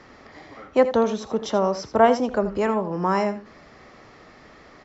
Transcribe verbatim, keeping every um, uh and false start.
я тоже скучала с праздником первого мая